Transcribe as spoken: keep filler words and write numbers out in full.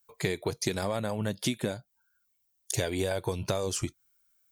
que cuestionaban a una chica que había contado su historia